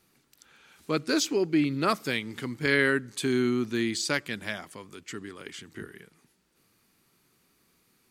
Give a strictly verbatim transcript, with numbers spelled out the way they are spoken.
But this will be nothing compared to the second half of the tribulation period.